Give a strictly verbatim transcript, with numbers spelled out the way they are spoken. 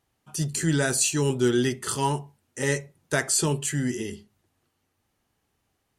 L'articulation de l'écran est accentuée.